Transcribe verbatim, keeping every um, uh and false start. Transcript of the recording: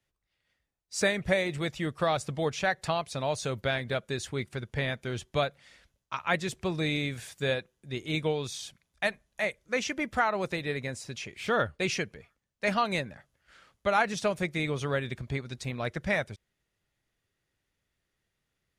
Same page with you across the board. Shaq Thompson also banged up this week for the Panthers, but I just believe that the Eagles, and hey, they should be proud of what they did against the Chiefs. Sure. They should be. They hung in there. But I just don't think the Eagles are ready to compete with a team like the Panthers.